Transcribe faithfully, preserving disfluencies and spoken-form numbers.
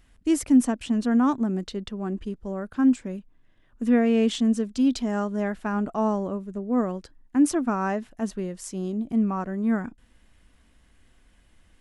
These conceptions are not limited to one people or country. With variations of detail, they are found all over the world, and survive, as we have seen, in modern Europe.